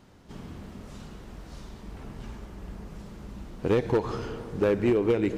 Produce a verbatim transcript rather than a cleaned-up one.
Rekoh da je bio veliki